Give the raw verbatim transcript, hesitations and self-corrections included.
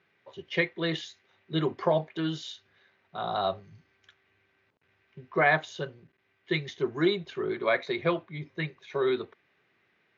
a checklist, little prompters, um, graphs and things to read through to actually help you think through the